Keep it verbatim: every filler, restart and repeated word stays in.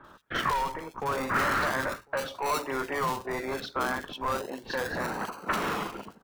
Floating point and export duty of various kinds were incessant.